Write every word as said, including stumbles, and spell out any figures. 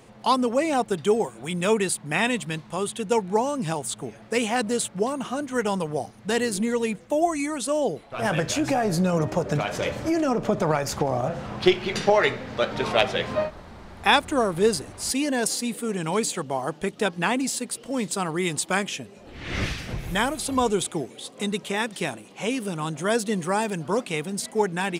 On the way out the door, we noticed management posted the wrong health score. They had this one hundred on the wall that is nearly four years old. Yeah, but you guys know to put the you know to put the right score on. Keep keep reporting, but just drive safe. After our visit, C and S Seafood and Oyster Bar picked up ninety-six points on a reinspection. Now to some other scores. In DeKalb County, Haven on Dresden Drive in Brookhaven scored ninety.